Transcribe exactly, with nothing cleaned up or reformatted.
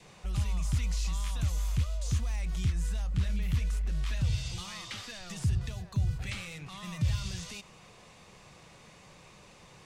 Those eighty-six yourself. Swaggy is up, let me fix the belt. This a Doko band, and the diamonds they